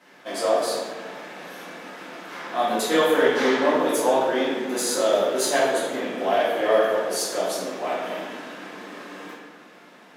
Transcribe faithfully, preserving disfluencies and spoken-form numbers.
exhaust. On the tail fairing gear, normally it's all green. This uh, this half is painted black. There are a couple scuffs in the black paint.